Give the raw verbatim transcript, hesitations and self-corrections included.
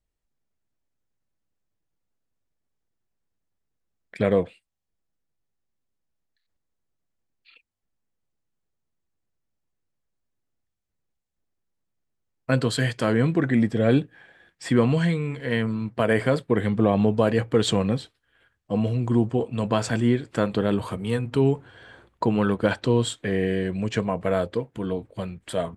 Claro, ah, entonces está bien porque literal, si vamos en, en parejas, por ejemplo, vamos varias personas, vamos un grupo, nos va a salir tanto el alojamiento como los gastos eh, mucho más barato, por lo cual,